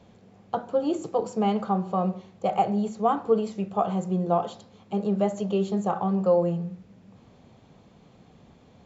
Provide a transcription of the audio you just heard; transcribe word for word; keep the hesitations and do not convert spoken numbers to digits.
a police spokesman confirmed that at least one police report has been lodged and investigations are ongoing